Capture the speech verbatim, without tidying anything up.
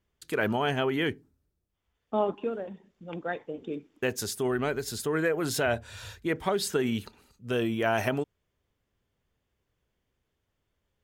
G'day, Maya. How are you? Oh, kia ora. I'm great, thank you. That's the story, mate. That's the story. That was, uh, yeah, post the the uh, Hamilton.